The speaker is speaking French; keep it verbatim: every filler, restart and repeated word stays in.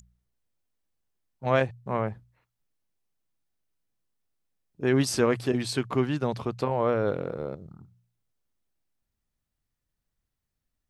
Ouais, ouais, ouais. Et oui, c'est vrai qu'il y a eu ce Covid entre-temps. Ouais, euh,